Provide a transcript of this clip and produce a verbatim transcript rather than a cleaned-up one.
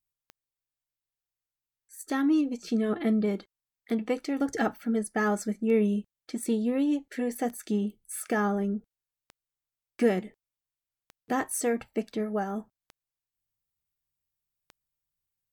Stami Vicino ended, and Victor looked up from his bows with Yuri to see Yuri Prusetsky scowling. Good. That served Victor well.